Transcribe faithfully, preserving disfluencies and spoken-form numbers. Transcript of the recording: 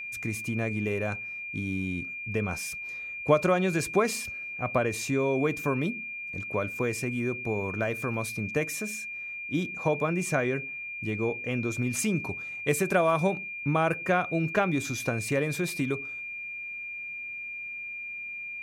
Christina Aguilera y demás. Cuatro años después apareció Wait For Me, el cual fue seguido por Live from Austin, Texas, y Hope and Desire llegó en dos mil cinco. Este trabajo marca un cambio sustancial en su estilo,